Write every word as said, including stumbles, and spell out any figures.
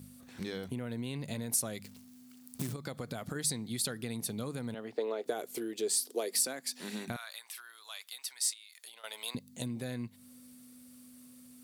Yeah. You know what I mean? And it's like, you hook up with that person, you start getting to know them and everything like that through just like sex, mm-hmm. uh, and through like intimacy, you know what I mean? And then